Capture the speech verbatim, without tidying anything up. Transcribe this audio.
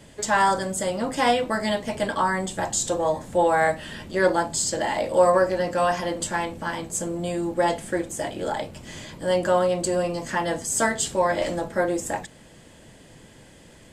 child and saying, okay, we're going to pick an orange vegetable for your lunch today, or we're going to go ahead and try and find some new red fruits that you like, and then going and doing a kind of search for it in the produce section.